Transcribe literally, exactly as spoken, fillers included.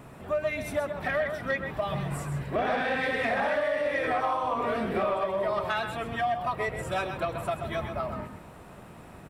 Felicia Peregrine bums. Hey, hey, roll and go. Take your hands from your pockets and don't suck your thumb.